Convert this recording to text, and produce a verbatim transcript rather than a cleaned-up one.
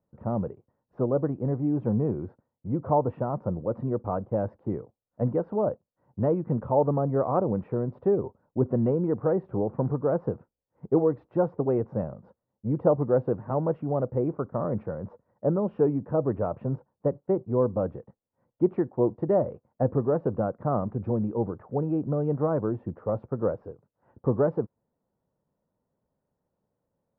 comedy, celebrity interviews, or news, you call the shots on what's in your podcast queue. And guess what? Now you can call them on your auto insurance too with the Name Your Price tool from Progressive. It works just the way it sounds. You tell Progressive how much you want to pay for car insurance, and they'll show you coverage options that fit your budget. Get your quote today at Progressive dot com to join the over twenty-eight million drivers who trust Progressive. Progressive